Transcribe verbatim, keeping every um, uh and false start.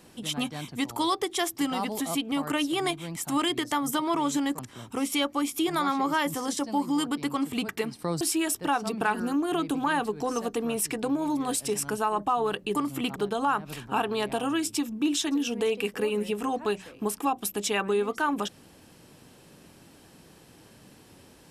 Відколоти частину від сусідньої країни, створити там заморожений. Росія постійно намагається лише поглибити конфлікти. Росія справді прагне миру, то має виконувати мінські домовленості, сказала Пауер. І конфлікт додала. Армія терористів більша, ніж у деяких країн Європи. Москва постачає бойовикам важкі